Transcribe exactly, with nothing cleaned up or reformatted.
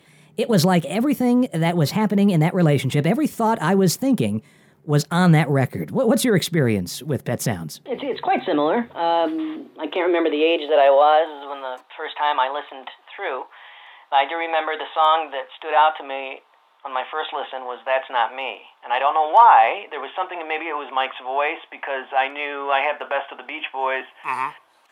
It was like everything that was happening in that relationship, every thought I was thinking was on that record. What's your experience with Pet Sounds? It's, it's quite similar. Um, I can't remember the age that I was when the first time I listened through. I do remember the song that stood out to me on my first listen was That's Not Me. And I don't know why. There was something, maybe it was Mike's voice, because I knew I had the best of the Beach Boys. Uh-huh.